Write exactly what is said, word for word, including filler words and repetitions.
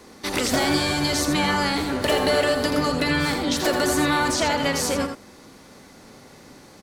Признание не смелое, проберут до глубины, чтобы замолчать для всех.